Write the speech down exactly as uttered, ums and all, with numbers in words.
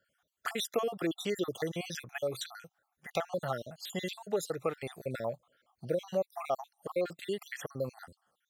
खृष्ट ब्रैथि जौथाइनि जोबनायावसो बिथांमोनहा स्निजौ बोसोरफोरनि उनाव ब्रह्मपुरआव रयेल्टी थिसनदोंमोन।